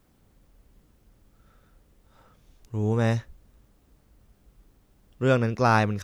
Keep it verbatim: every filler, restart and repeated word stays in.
รู้ไหมเรื่องนั้นกลายมัน